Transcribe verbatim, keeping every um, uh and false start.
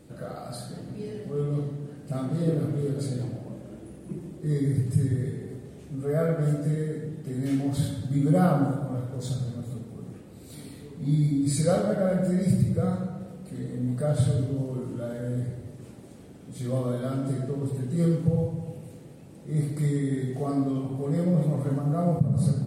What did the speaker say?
acá hace un pueblo, también las piedras en amor. Este, realmente tenemos, vibramos con las cosas de nuestro pueblo. Y se da una característica que en mi caso yo la he llevado adelante todo este tiempo, es que cuando nos ponemos, nos remangamos para hacer